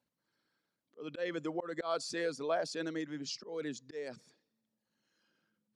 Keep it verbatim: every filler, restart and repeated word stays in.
Brother David, the Word of God says the last enemy to be destroyed is death.